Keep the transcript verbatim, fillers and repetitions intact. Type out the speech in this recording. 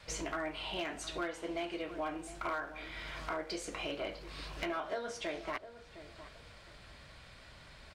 are enhanced, whereas the negative ones are are dissipated. And I'll illustrate that.